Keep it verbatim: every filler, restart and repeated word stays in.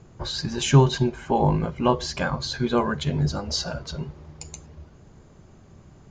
Scouse is a shortened form of Lobscouse whose origin is uncertain.